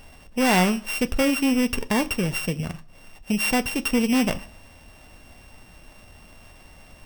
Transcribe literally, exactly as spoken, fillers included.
Well, suppose you were to alter a signal and substitute another.